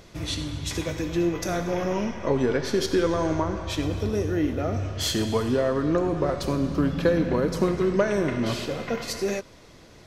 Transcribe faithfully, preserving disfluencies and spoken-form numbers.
She, you still got that Junior tie going on? Oh yeah, that shit still on, man. Shit, what the lit read, dog? Shit, boy, you already know about twenty-three K, boy. That's twenty-three bands, man. Shit, I thought you still had